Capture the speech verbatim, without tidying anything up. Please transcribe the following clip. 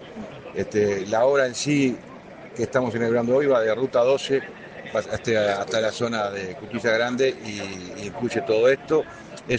Este, la obra en sí que estamos inaugurando hoy va de Ruta doce hasta, hasta la zona de Cuquilla Grande y, y incluye todo esto. Es